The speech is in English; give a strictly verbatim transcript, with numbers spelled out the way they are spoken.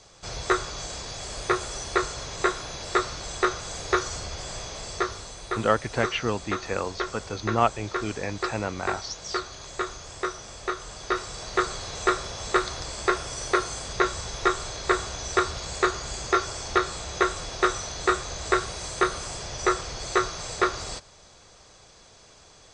and architectural details, but does not include antenna masts.